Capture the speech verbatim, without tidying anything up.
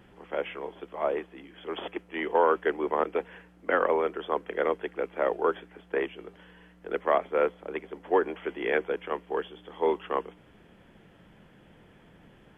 professionals advise that you sort of skip New York and move on to Maryland or something. I don't think that's how it works at this stage in the, in the process. I think it's important for the anti-Trump forces to hold Trump